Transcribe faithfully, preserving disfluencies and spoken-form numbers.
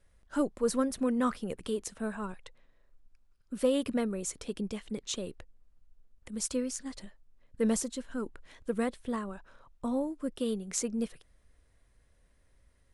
Hope was once more knocking at the gates of her heart. Vague memories had taken definite shape. The mysterious letter, the message of hope, the red flower, all were gaining significance.